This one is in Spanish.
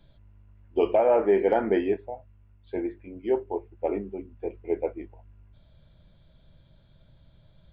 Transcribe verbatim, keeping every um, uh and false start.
Dotada de gran belleza, se distinguió por su talento interpretativo.